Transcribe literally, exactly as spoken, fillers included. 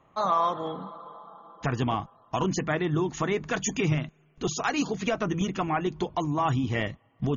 तर्जमा, और उनसे पहले लोग फरेब कर चुके हैं, तो सारी खुफिया तदबीर का मालिक तो अल्लाह ही है। वो